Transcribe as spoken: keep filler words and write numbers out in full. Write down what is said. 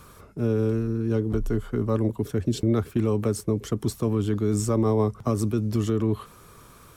jakby tych warunków technicznych na chwilę obecną. Przepustowość jego jest za mała, a zbyt duży ruch